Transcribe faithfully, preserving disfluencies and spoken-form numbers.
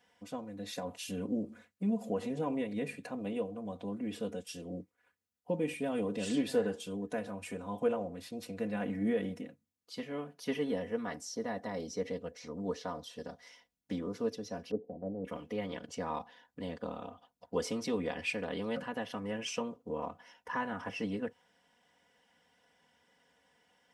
上面的小植物，因为火星上面也许它没有那么多绿色的植物，会不会需要有点绿色的植物带上去，然后会让我们心情更加愉悦一点？其实其实也是蛮期待带一些这个植物上去的，比如说就像之前的那种电影叫那个火星救援似的，因为它在上面生活，它呢还是一个